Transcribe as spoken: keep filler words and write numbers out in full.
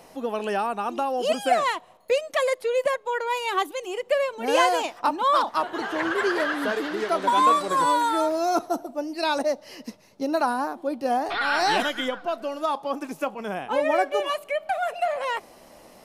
ஞாபகம் வரலையா? நான் தான் உன் புருஷன். பிங்க் கலர் சுடிதார் போடுவா என் ஹஸ்பண்ட் இருக்கவே முடியாது. நோ அப்படி சொல்லுடி. சரி நீ கொஞ்சம் கண்டென்ட் போடுங்க. ஐயோ கொஞ்ச நாள் என்னடா போயிட்ட? எனக்கு எப்ப தோணுதோ அப்ப வந்து டிஸ்டர்ப் பண்ணுவேன். உனக்கு ஸ்கிரிப்ட் வந்தடா.